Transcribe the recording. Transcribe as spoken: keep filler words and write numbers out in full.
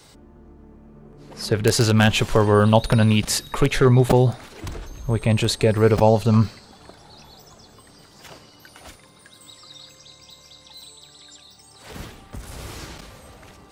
So if this is a matchup where we're not gonna need creature removal, we can just get rid of all of them.